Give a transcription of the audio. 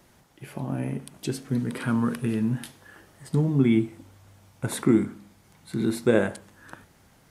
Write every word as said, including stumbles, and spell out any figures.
If I just bring the camera in, it's normally a screw, so just there.